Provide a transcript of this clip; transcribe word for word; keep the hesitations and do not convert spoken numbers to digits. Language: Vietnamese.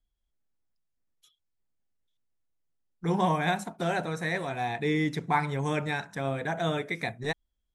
Đúng rồi á, sắp tới là tôi sẽ gọi là đi trực băng nhiều hơn nha, trời đất ơi cái cảm giác